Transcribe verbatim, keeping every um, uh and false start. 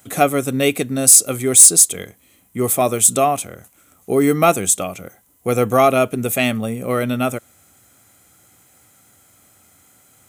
cover the nakedness of your sister, your father's daughter, or your mother's daughter, whether brought up in the family or in another.